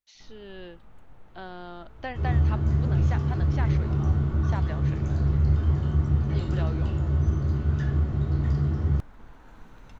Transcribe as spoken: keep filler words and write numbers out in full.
是，呃，但是但是它不能下，它能下水吗？下不了水，它游不了泳。